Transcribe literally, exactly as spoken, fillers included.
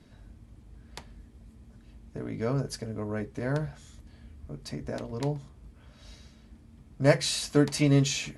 There we go. That's going to go right there. Rotate that a little. Next, thirteen inch